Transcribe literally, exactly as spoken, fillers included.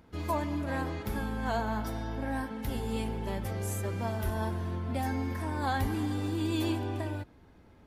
คนรักข้ารักเพียงแต่บุษบาดังข้านี้